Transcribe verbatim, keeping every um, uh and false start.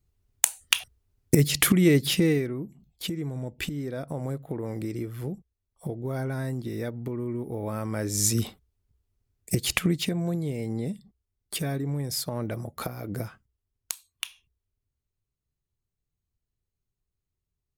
Ekituli ekyeru kiri mu mupiira omwekulungirivu ogwa langi eya bbululu ow'amazzi. Ekituli ky'emmunyeenye kyalimu ensonda mukaaga.